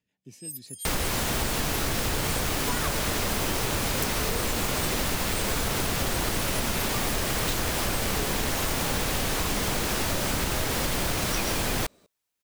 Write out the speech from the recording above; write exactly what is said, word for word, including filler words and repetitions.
et celle du sexe.